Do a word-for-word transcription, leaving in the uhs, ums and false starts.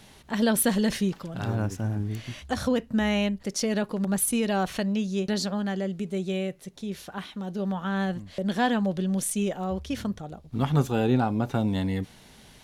أهلا وسهلا فيكم. أهلا وسهلا فيكم. أخوة اثنين تتشاركوا مسيرة فنية، رجعونا للبدايات، كيف أحمد ومعاذ انغرموا بالموسيقى وكيف انطلقوا؟ نحن صغيرين عامة يعني